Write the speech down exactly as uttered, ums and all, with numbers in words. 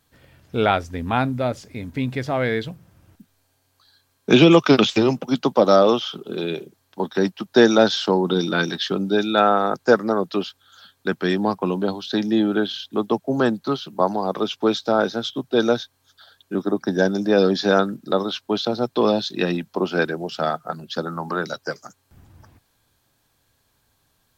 las demandas, en fin, ¿qué sabe de eso? Eso es lo que nos tiene un poquito parados, eh, porque hay tutelas sobre la elección de la terna. Nosotros le pedimos a Colombia Justa y Libres los documentos, vamos a dar respuesta a esas tutelas. Yo creo que ya en el día de hoy se dan las respuestas a todas y ahí procederemos a anunciar el nombre de la terna.